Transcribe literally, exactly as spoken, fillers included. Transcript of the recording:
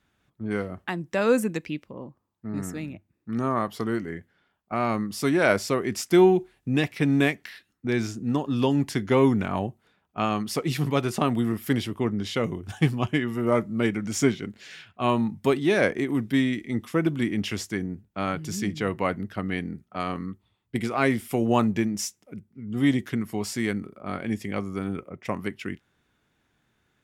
Yeah. And those are the people mm. who swing it. No, absolutely. Um, so yeah, so it's still neck and neck. There's not long to go now. Um, so even by the time we would finish recording the show, they might have made a decision. Um, but yeah, it would be incredibly interesting uh, to mm. see Joe Biden come in. Um, because I, for one, didn't really couldn't foresee an, uh, anything other than a Trump victory.